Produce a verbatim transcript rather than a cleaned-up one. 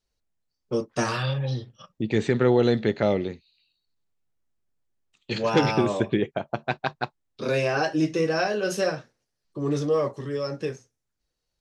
Total. Y que siempre huela impecable. Yo creo que Wow. sería. Real, literal, o sea, como no se me había ocurrido antes.